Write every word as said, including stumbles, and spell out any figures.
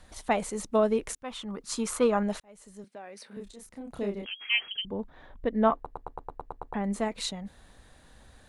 faces bore the expression which you see on the faces of those who have just concluded but not transaction.